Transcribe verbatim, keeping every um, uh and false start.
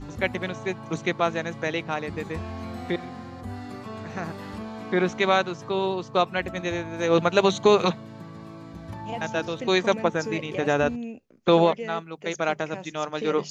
उसका टिफिन उसके उसके पास जाने से पहले ही खा लेते थे। फिर फिर उसके बाद उसको उसको अपना टिफिन दे देते थे, मतलब उसको था तो उसको ये सब पसंद ही नहीं था ज्यादा, तो वो अपना हम लोग का ही पराठा सब्जी नॉर्मल जो